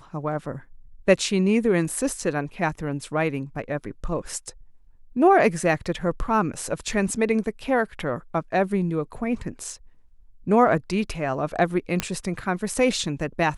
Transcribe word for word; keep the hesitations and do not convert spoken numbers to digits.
however, that she neither insisted on Catherine's writing by every post, nor exacted her promise of transmitting the character of every new acquaintance, nor a detail of every interesting conversation that Bath